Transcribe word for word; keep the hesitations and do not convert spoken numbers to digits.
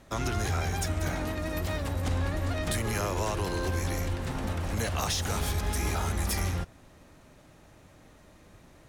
Andır nihayetinde. Dünya var olalı beri ne aşk affetti ihaneti,